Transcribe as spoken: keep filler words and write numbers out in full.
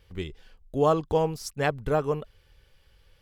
Qualcomm Snapdragon